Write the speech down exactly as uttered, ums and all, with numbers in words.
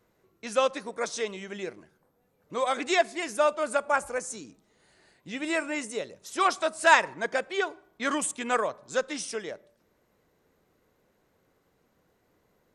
из золотых украшений ювелирных. Ну, а где весь золотой запас России? Ювелирные изделия. Все, что царь накопил, и русский народ за тысячу лет.